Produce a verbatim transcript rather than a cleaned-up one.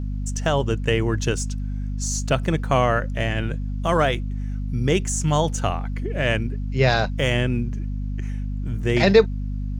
tell that they were just stuck in a car and, all right, make small talk. And yeah. And they... And it